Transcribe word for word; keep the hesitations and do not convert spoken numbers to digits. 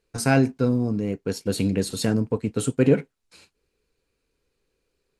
más alto, donde pues los ingresos sean un poquito superior.